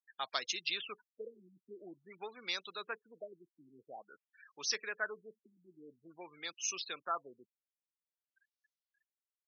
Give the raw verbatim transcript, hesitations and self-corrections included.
A partir disso, permite o desenvolvimento das atividades civilizadas. O secretário de Estado de Desenvolvimento Sustentável do